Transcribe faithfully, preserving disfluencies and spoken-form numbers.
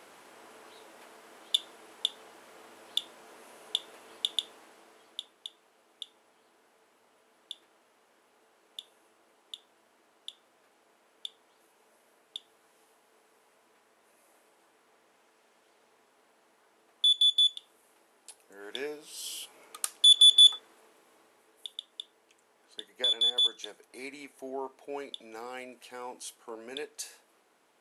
There it is. Looks like you got an average of eighty-four point nine counts per minute.